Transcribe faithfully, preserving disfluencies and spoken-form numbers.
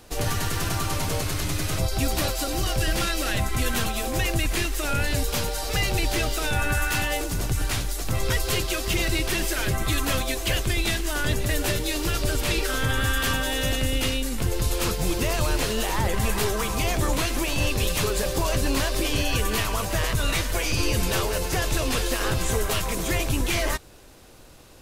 You got some love in my life, you know you made me feel fine, made me feel fine. I think your kitty design, you know you kept me in line, and then you left us behind. Well, now I'm alive, you know it never was me, because I poisoned my pee, and now I'm finally free, and now I've got so much time, so I can drink and get high.